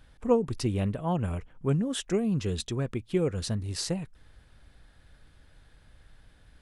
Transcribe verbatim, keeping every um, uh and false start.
Probity and honor were no strangers to Epicurus and his sect.